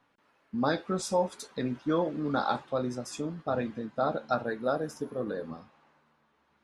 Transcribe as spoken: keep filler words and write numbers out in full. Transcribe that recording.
Microsoft emitió una actualización para intentar arreglar este problema.